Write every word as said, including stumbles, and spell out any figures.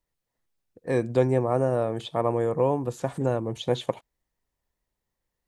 الدنيا معانا مش على ما يرام، بس احنا ما مشيناش في الحق.